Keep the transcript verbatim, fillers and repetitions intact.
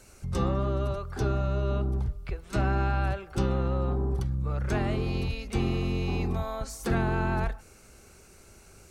Poco che valgo, vorrei dimostrare.